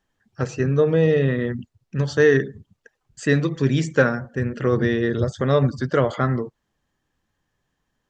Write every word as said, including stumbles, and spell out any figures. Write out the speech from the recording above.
haciéndome, no sé, siendo turista dentro de la zona donde estoy trabajando.